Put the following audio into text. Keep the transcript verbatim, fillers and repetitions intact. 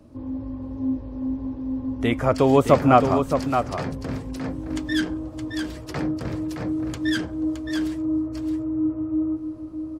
देखा तो वो सपना था, वो सपना था।